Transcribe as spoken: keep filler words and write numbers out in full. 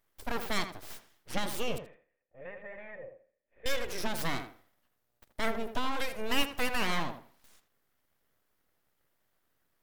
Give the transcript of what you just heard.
Os profetas, Jesus, filho de José, perguntou-lhe Natanael: